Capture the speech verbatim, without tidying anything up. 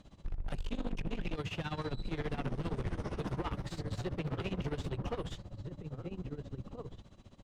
A huge meteor shower appeared out of nowhere, with rocks zipping dangerously close, zipping dangerously close.